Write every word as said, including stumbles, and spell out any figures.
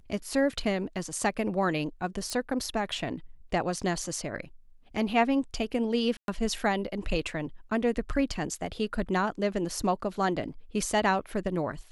It served him as a second warning of the circumspection that was necessary. And having taken leave of his friend and patron, under the pretense that he could not live in the smoke of London, he set out for the north.